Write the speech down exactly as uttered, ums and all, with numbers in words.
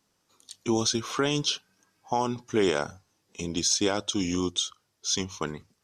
He was a French horn player in the Seattle Youth Symphony.